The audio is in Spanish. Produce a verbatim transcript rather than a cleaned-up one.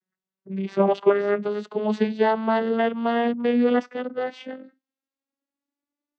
¿Y sabes cuál es entonces cómo se llama la hermana del medio de las Kardashian?